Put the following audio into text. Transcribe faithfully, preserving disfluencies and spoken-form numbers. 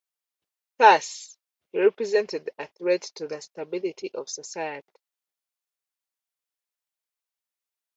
Thus, he represented a threat to the stability of society.